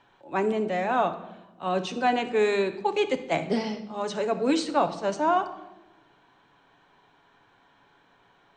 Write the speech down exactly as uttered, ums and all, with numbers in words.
왔는데요. 어, 중간에 그 코비드 때 네. 어, 저희가 모일 수가 없어서